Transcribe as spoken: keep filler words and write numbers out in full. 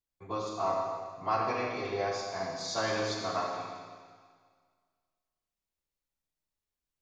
Members are Margaret Elias and Cyrus Naraki.